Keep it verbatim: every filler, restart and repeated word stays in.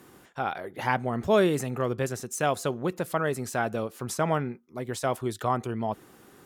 uh, have more employees and grow the business itself. So with the fundraising side, though, from someone like yourself who's gone through multiple